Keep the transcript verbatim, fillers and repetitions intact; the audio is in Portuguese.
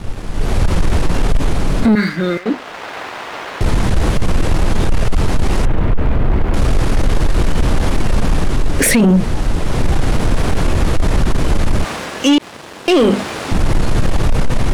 Uhum. Sim. E sim,